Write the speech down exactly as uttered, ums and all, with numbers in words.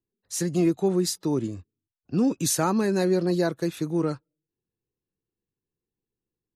средневековой истории. Ну и самая, наверное, яркая фигура